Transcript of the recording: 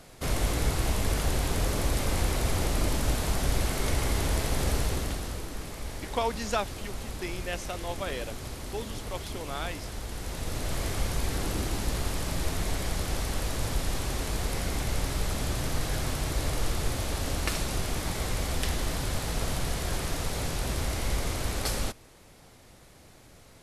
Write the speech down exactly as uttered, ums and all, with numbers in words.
E qual o desafio que tem nessa nova era? Todos os profissionais